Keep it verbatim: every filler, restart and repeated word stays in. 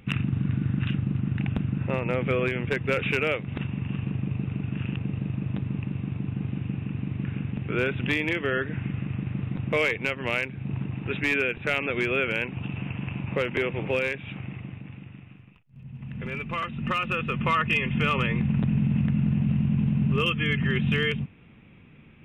I don't know if it'll even pick that shit up. But this would be Newburgh. Oh wait, never mind. This would be the town that we live in. Quite a beautiful place. I'm in the process of parking and filming. Little dude grew serious